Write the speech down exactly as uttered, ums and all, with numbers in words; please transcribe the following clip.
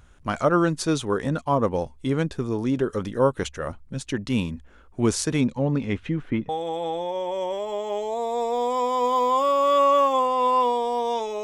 My utterances were inaudible even to the leader of the orchestra, Mister Dean, who was sitting only a few feet